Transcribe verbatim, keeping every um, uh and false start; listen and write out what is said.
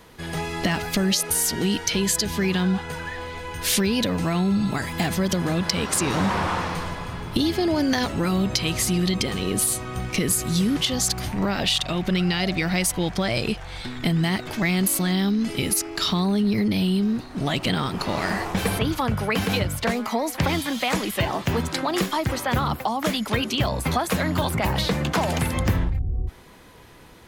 That first sweet taste of freedom. Free to roam wherever the road takes you. Even when that road takes you to Denny's. Because you just crushed opening night of your high school play. And that Grand Slam is calling your name like an encore. Save on great gifts during Kohl's Friends and Family Sale with twenty-five percent off already great deals. Plus earn Kohl's Cash. Kohl's.